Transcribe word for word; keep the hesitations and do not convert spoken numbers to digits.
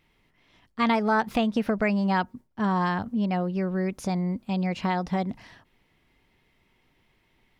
And I love, thank you for bringing up, uh, you know, your roots and, and your childhood.